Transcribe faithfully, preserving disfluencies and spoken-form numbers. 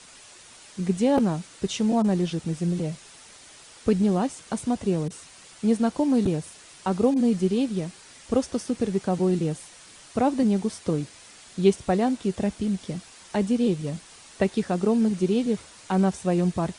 Где она? Почему она лежит на земле? Поднялась, осмотрелась. Незнакомый лес, огромные деревья, просто супервековой лес. Правда, не густой. Есть полянки и тропинки, а деревья. Таких огромных деревьев она в своем парке